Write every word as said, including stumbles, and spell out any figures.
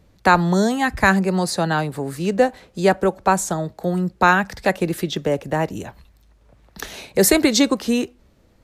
Tamanha a carga emocional envolvida e a preocupação com o impacto que aquele feedback daria. Eu sempre digo que